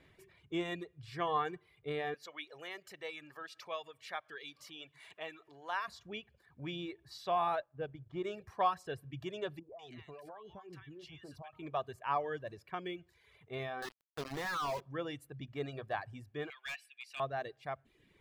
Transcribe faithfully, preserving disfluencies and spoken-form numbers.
in John, and so we land today in verse twelve of chapter eighteen. And last week we saw the beginning process, the beginning of the end. For a long time, Jesus has been talking about this hour that is coming, and so now really it's the beginning of that. He's been arrested. We saw that at chapter,